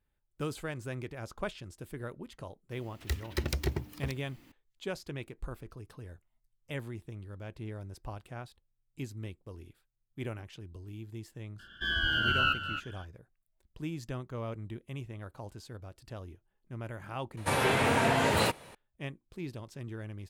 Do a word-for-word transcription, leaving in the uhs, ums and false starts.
Those friends then get to ask questions to figure out which cult they want to join. And again, just to make it perfectly clear, everything you're about to hear on this podcast is make-believe. We don't actually believe these things, and we don't think you should either. Please don't go out and do anything our cultists are about to tell you, no matter how convenient. And please don't send your enemies